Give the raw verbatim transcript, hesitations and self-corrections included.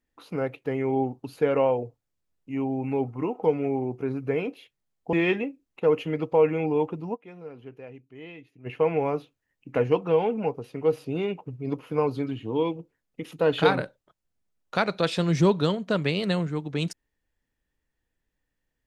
né, que tem o, o Serol e o Nobru como presidente, com ele, que é o time do Paulinho Louco e do Luqueza, né, do G T R P, times famosos, que tá jogando, irmão, tá cinco a cinco, indo pro finalzinho do jogo. O que, que você tá achando? Cara, cara, tô achando um jogão também, né? Um jogo bem